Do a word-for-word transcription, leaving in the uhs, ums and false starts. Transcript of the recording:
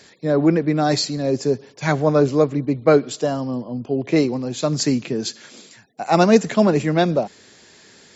You know, wouldn't it be nice, you know, to, to have one of those lovely big boats down on, on Paul Quay, one of those Sunseekers? And I made the comment, if you remember,